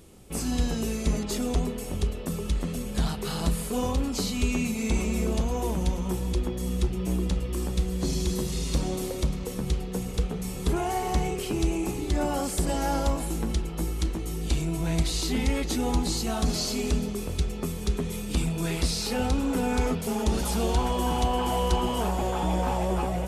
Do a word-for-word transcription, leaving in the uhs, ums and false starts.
相信，因为生而不同。